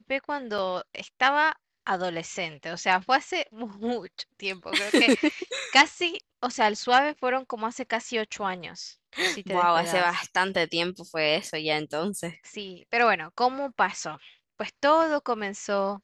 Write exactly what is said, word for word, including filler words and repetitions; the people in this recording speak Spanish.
Fue cuando estaba adolescente, o sea, fue hace mucho tiempo, creo que casi, o sea, el Suave fueron como hace casi ocho años, si te Wow, hace descuidas. bastante tiempo fue eso ya entonces. Sí, pero bueno, ¿cómo pasó? Pues todo comenzó